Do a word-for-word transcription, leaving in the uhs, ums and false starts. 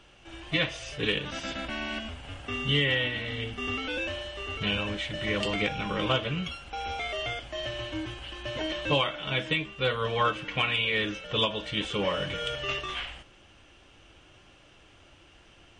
Yes, it is. Yay! Now we should be able to get number eleven. Oh, I think the reward for twenty is the level two sword.